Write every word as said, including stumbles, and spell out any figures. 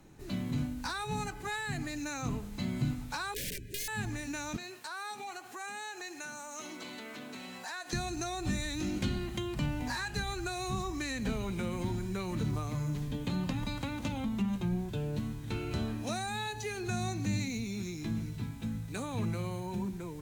I wanna prime me now. I wanna prime me now. I wanna prime me now. I don't know me. I don't know me. No, no, no, the mom. Why'd you love me? No, no, no.